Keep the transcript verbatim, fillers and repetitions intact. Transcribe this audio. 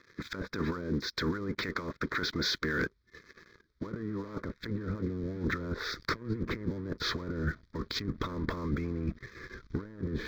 festive reds to really kick off the Christmas spirit. Whether you rock a figure-hugging wool dress, cozy cable knit sweater, or cute pom-pom beanie, red is